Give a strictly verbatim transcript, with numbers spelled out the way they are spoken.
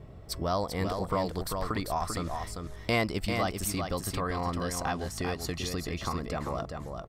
as well, and well, overall and looks overall pretty, looks awesome. pretty awesome. And if you'd and like if to see a build tutorial on this, I will do it, so just leave a comment down below.